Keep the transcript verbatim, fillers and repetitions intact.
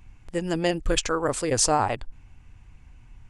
Then the men pushed her roughly aside.